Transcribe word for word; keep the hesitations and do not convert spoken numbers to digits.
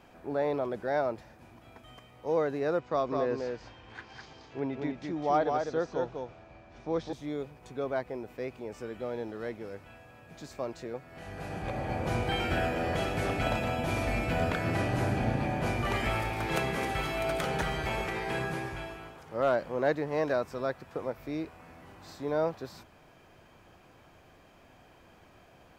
laying on the ground. Or the other problem, problem is, is when you when do you too, too wide, wide of a circle, circle, forces you to go back into faking instead of going into regular, which is fun too. All right, when I do handouts, I like to put my feet, just, you know, just